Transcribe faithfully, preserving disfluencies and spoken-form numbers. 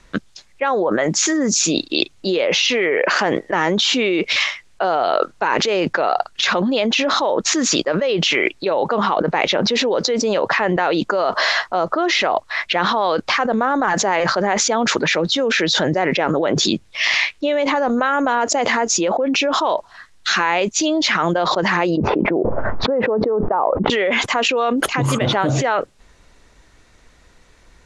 让我们自己也是很难去呃，把这个成年之后自己的位置有更好的摆正。就是我最近有看到一个呃歌手，然后他的妈妈在和他相处的时候就是存在着这样的问题，因为他的妈妈在他结婚之后还经常的和他一起住，所以说就导致他说他基本上像